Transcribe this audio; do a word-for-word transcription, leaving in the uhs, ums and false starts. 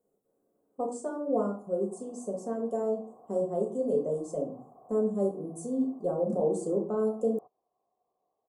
學生話佢知石山街係喺堅尼地城，但係唔知有冇小巴經。